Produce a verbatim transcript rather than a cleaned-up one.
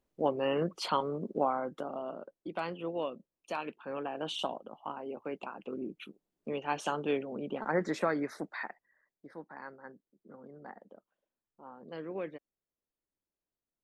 我们常玩的，一般如果家里朋友来的少的话，也会打斗地主，因为它相对容易点，而且只需要一副牌，一副牌还蛮容易买的啊。那如果人